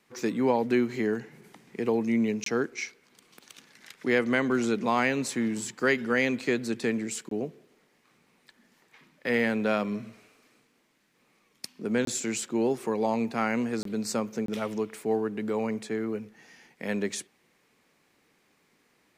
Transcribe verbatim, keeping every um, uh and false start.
that you all do here at Old Union Church. We have members at Lions whose great-grandkids attend your school. And um, the minister's school for a long time has been something that I've looked forward to going to and, and experiencing.